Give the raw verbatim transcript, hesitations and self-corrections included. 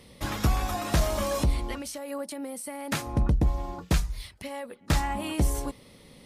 Let me show you what you're missing. Paradise.